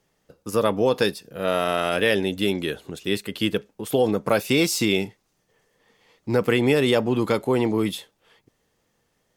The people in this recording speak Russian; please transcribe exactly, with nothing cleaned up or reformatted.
заработать э, реальные деньги. В смысле, есть какие-то, условно, профессии. Например, я буду какой-нибудь